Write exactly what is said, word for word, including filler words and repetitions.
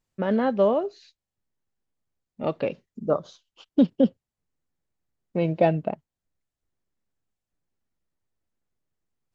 Mana, dos. Ok, dos. Me encanta.